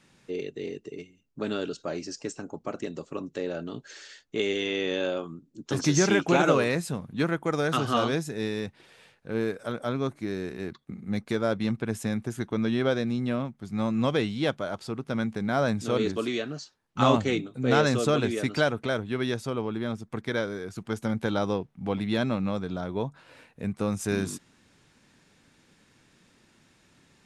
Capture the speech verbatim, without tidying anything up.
de, de, de, bueno, de los países que están compartiendo frontera, ¿no? Eh, Es que entonces, yo sí, recuerdo claro. eso, yo recuerdo eso, Ajá, ¿sabes? Eh, eh, al- algo que eh, me queda bien presente es que cuando yo iba de niño, pues no, no veía pa- absolutamente nada en ¿no veis soles. bolivianos? Ah, ok, No, n- no, nada veías en todos soles. Sí, bolivianos. claro, claro. Yo veía solo bolivianos porque era eh, supuestamente el lado boliviano, ¿no? Del lago. Mm, Entonces,